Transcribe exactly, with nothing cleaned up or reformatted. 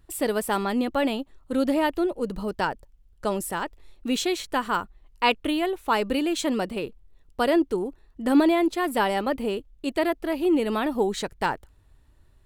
सर्वसामान्यपणे हृदयातून उद्भवतात कंसात विशेषतहा ॲट्रियल फायब्रिलेशनमध्ये, परंतु धमन्यांच्या जाळ्यामध्ये इतरत्रही निर्माण होऊ शकतात.